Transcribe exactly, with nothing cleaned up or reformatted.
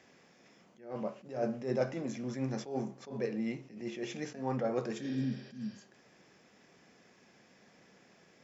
ya but ya their their team is losing so so badly they should actually send one driver to actually win the teams